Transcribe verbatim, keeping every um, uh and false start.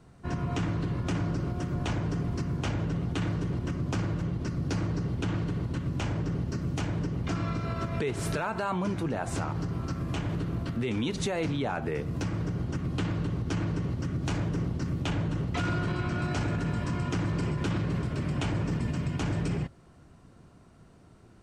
Pe strada Mântuleasa de Mircea Eliade.